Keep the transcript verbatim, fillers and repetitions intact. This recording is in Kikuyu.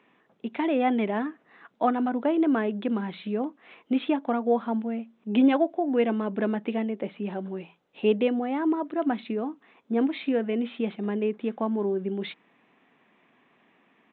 ikarĩanĩra, ona maruga-inĩ maingĩ macio nĩciakoragwo hamwe nginya gũkũngũĩra mambura matiganĩte ciĩ hamwe. Hĩndĩ ĩmwe ya mambura macio, nyamũ ciothe nĩciacemanĩtie kwa mũrũthi mũciĩ.